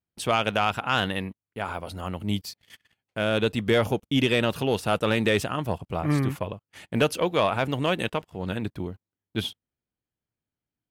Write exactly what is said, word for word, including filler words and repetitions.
zware dagen aan. En ja, hij was nou nog niet uh, dat die bergop iedereen had gelost. Hij had alleen deze aanval geplaatst, mm. toevallig. En dat is ook wel, hij heeft nog nooit een etappe gewonnen in de Tour. Dus